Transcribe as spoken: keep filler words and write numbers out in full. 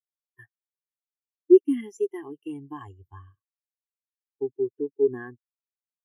Mikähän sitä oikein vaivaa? Pupu tupunaan